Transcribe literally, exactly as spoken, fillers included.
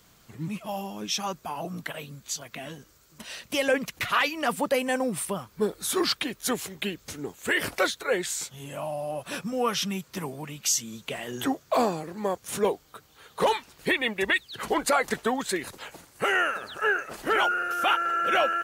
Wir haben uns halt Baumgrenzen, gell? Die lassen keinen von denen rauf. Sonst gibt's auf dem Gipfel noch Fichtenstress. Ja, musst nicht traurig sein, gell? Du armer Pflock. Komm, ich nimm dich mit und zeig dir die Aussicht.